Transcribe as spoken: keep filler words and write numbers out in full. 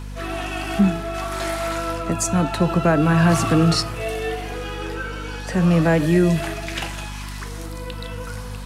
Hmm. Let's not talk about my husband. Tell me about you.